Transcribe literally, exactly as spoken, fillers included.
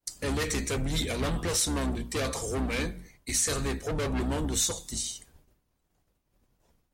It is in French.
Elle est établie à l'emplacement du théâtre romain et servait probablement de sortie.